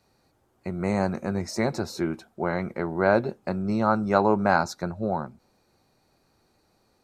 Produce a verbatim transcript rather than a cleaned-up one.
A man in a Santa suit wearing a red and neon yellow mask and horn.